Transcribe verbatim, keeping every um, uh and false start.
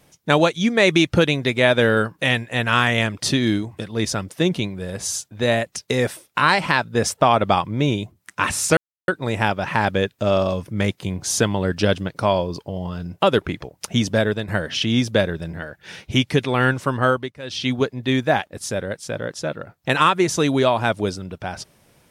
Now, what you may be putting together, and, and I am too, at least I'm thinking this, that if I have this thought about me, I certainly have a habit of making similar judgment calls on other people. He's better than her. She's better than her. He could learn from her because she wouldn't do that, et cetera, et cetera, et cetera. And obviously, we all have wisdom to pass